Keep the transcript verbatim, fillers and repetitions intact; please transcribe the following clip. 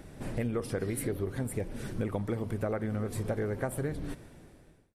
en los servicios de urgencia del Complejo Hospitalario Universitario de Cáceres.